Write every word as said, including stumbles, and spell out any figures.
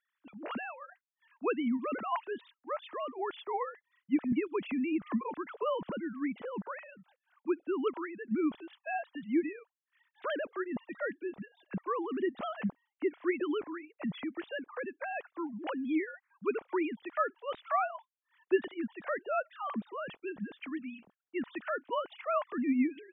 The one hour. Whether you run an office, restaurant, or store, you can get what you need from over twelve hundred retail brands with delivery that moves as fast as you do. Sign up for Instacart Business, and for a limited time, get free delivery and two percent credit back for one year with a free Instacart Plus trial. Visit instacart dot com slash business to redeem. Instacart Plus trial for new users.